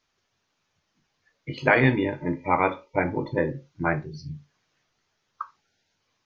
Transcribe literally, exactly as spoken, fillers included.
Ich leihe mir ein Fahrrad beim Hotel, meinte sie.